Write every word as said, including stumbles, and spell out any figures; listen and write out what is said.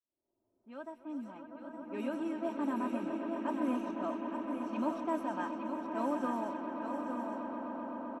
千代田線内代々木上原までの各駅と下北沢東道